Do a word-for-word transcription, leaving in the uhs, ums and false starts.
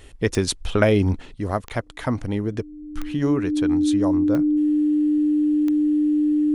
It is plain you have kept company with the Puritans yonder.